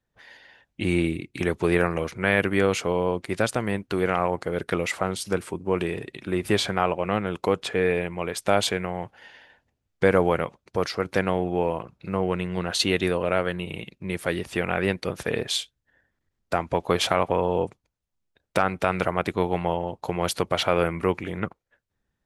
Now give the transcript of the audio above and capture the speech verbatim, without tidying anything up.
y, y le pudieron los nervios o quizás también tuvieran algo que ver que los fans del fútbol le, le hiciesen algo, ¿no? En el coche, molestasen o... Pero bueno, por suerte no hubo, no hubo ningún así herido grave ni, ni falleció nadie, entonces tampoco es algo tan tan dramático como, como esto pasado en Brooklyn, ¿no?